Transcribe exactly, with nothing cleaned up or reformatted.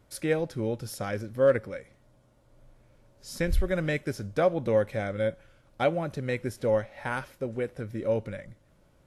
scale tool to size it vertically. Since we're going to make this a double door cabinet, I want to make this door half the width of the opening.